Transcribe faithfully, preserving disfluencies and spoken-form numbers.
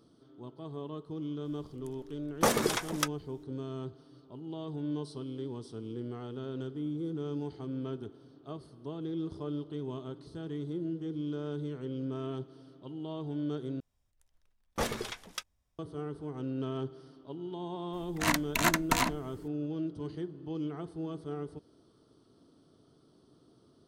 وقهر كل مخلوق علمة وحكما. اللهم صل وسلم على نبينا محمد أفضل الخلق وأكثرهم بالله علما. اللهم إن فاعف عنا. اللهم إنك عفو تحب العفو فاعف